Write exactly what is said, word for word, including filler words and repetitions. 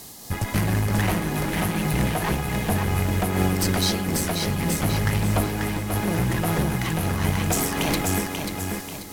美しい